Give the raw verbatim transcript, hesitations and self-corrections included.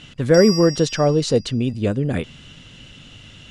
The very words as Charlie said to me the other night.